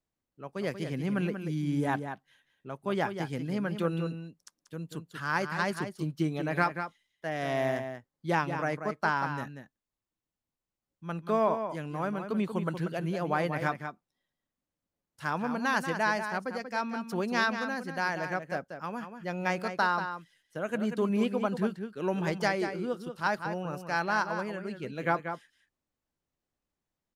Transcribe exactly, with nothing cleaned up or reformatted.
เราก็อยากจะเห็นให้มันละเอียดเราก็อยากจะเห็นให้มันจนจนสุดท้ายท้ายสุดจริงๆนะครับแต่อย่างไรก็ตามเนี่ยมันก็อย่างน้อยมันก็มีคนบันทึกอันนี้เอาไว้นะครับถามว่ามันน่าเสียดายสถาปัตยกรรมมันสวยงามก็น่าเสียดายแหละครับแต่เอาวะยังไงก็ตามสารคดีตัวนี้ก็บันทึกลมหายใจเฮือกสุดท้ายของโรงหนังสกาล่าเอาไว้ให้เราได้เห็นเลยครับ